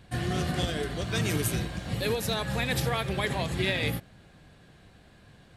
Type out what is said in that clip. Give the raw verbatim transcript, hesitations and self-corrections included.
What venue was it? It was uh, Planet Frog in Whitehall, P A.